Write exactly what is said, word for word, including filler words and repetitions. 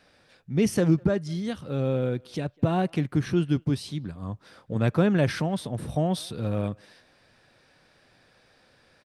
Mais ça ne veut pas dire euh, qu'il n'y a pas quelque chose de possible, hein. On a quand même la chance en France. Euh,